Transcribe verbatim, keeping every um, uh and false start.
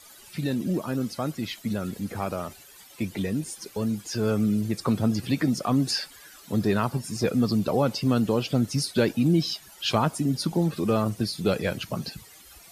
vielen U einundzwanzig Spielern im Kader geglänzt und ähm, jetzt kommt Hansi Flick ins Amt und der Nachwuchs ist ja immer so ein Dauerthema in Deutschland. Siehst du da ähnlich schwarz in die Zukunft oder bist du da eher entspannt?